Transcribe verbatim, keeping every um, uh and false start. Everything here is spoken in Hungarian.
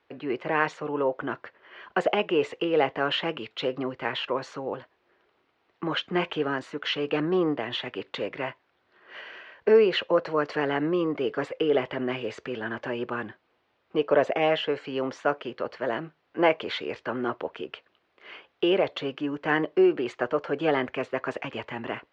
gyűjt rászorulóknak, az egész élete a segítségnyújtásról szól. Most neki van szüksége minden segítségre. Ő is ott volt velem mindig az életem nehéz pillanataiban. Mikor az első fiúm szakított velem, neki sírtam napokig. Érettségi után ő bíztatott, hogy jelentkezzek az egyetemre.